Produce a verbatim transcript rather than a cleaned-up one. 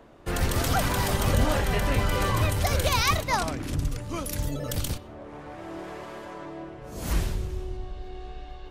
¡Estoy que ardo!